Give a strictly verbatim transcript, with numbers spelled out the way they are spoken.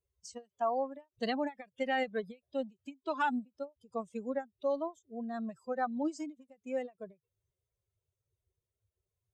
de esta obra. Tenemos una cartera de proyectos en distintos ámbitos que configuran todos una mejora muy significativa de la conectividad.